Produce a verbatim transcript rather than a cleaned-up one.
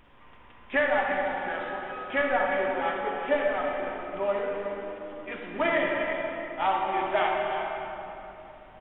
cannot be successful, cannot be a doctor, cannot be a lawyer. It's when I'll be a doctor.